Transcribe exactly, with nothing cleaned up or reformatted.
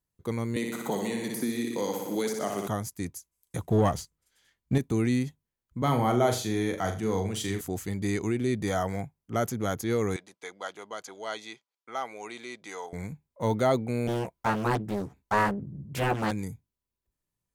Economic Community of West African States ECOWAS nítorí báwọn aláṣẹ àjọ ọ̀hún ṣe fòfin de orílẹ̀-èdè àwọn látìgbà tí ọ̀rọ̀ ìdìtẹ̀gbàjọba ti wáyé láwọn orílẹ̀-èdè ọ̀hún. Ọ̀gágun Ahmadu al-Dramani